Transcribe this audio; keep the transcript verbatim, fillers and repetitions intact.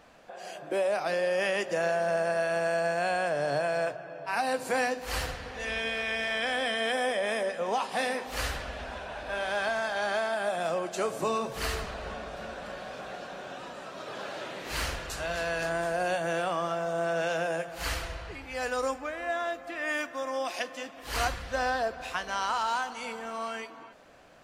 بعيدة عفت وحي وشوفوا يا الربيت بروح تتغذى بحناني